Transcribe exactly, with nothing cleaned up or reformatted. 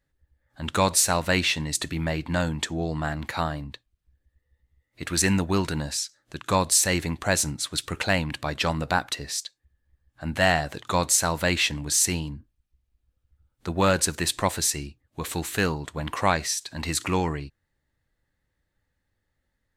and God's salvation is to be made known to all mankind. It was in the wilderness that God's saving presence was proclaimed by John the Baptist, and there that God's salvation was seen. The words of this prophecy were fulfilled when Christ and his glory